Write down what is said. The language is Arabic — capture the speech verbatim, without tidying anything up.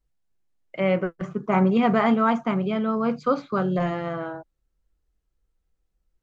آه، بس بتعمليها بقى اللي هو عايز تعمليها اللي هو وايت صوص ولا